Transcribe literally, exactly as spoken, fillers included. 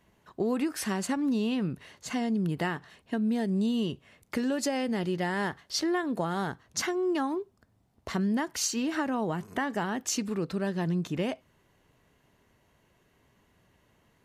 오육사삼 님 사연입니다. 현미 언니, 근로자의 날이라 신랑과 창녕 밤낚시 하러 왔다가 집으로 돌아가는 길에